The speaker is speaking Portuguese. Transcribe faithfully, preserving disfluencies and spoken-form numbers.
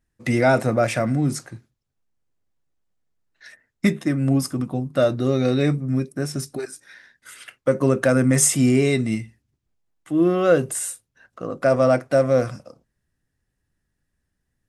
Pirata baixar música e ter música no computador. Eu lembro muito dessas coisas pra colocar no M S N. Putz, colocava lá que tava.